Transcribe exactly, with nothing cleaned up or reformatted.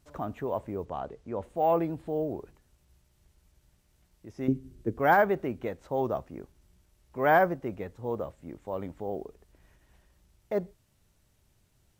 control of your body. You're falling forward. You see, the gravity gets hold of you. Gravity gets hold of you, falling forward. It